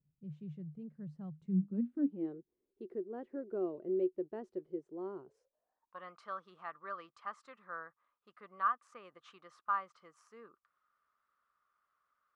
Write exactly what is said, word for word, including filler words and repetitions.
If she should think herself too good for him, he could let her go and make the best of his loss. But until he had really tested her, he could not say that she despised his suit.